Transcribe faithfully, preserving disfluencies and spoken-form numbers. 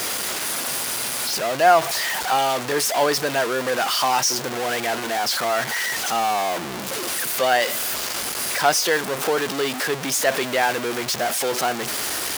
So no, um, there's always been that rumor that Haas has been wanting out of NASCAR, um, but Custer reportedly could be stepping down and moving to that full-time